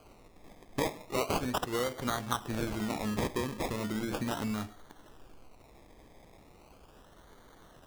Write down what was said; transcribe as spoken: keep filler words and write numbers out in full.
Yes, that seems to work, and I'm happy moving that on the front, so I'm going to be using that on there.